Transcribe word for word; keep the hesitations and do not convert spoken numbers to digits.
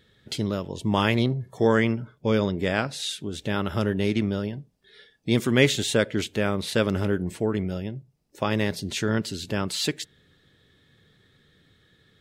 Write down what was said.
levels. Mining, coring, oil and gas was down one hundred eighty million dollars. The information sector is down seven hundred forty million dollars. Finance insurance is down six.